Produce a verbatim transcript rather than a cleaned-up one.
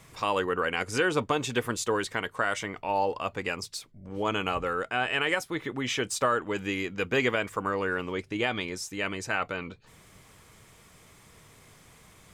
Hollywood right now, because there's a bunch of different stories kind of crashing all up against one another. Uh, and I guess we could, we should start with the, the big event from earlier in the week, the Emmys. The Emmys happened